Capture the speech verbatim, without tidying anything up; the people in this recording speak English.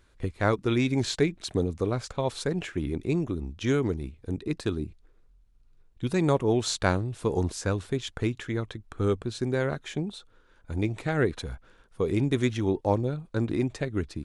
Pick out the leading statesmen of the last half-century in England, Germany, and Italy. Do they not all stand for unselfish, patriotic purpose in their actions, and in character for individual honor and integrity?